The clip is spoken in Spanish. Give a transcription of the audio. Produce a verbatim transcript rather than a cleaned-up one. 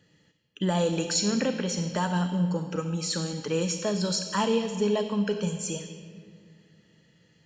La elección representaba un compromiso entre estas dos áreas de la competencia.